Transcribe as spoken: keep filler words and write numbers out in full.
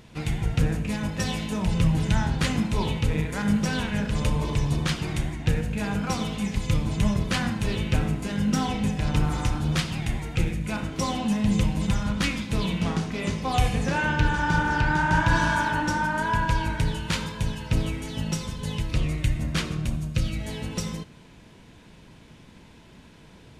Perché adesso non ha tempo per andare a Roma, perché a Roma ci sono tante tante novità che il Gattone non ha visto ma che poi vedrà.